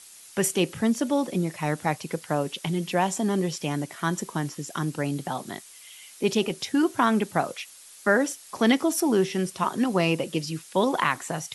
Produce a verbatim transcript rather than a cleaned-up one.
But stay principled in your chiropractic approach and address and understand the consequences on brain development. They take a two-pronged approach. First, clinical solutions taught in a way that gives you full access to